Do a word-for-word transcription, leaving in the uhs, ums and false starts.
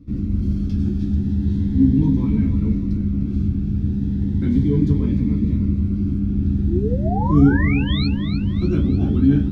เมื่อก่อนแล้วแล้วแต่ไม่คิดว่ามันจะไวขนาดนี้คือตั้งแต่ผมออกวันนี้